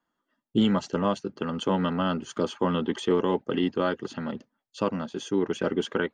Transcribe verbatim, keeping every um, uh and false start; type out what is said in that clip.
Viimastel aastatel on Soome majanduskasv olnud üks Euroopa Liidu aeglasemaid, sarnases suurusjärgus Kreekaga.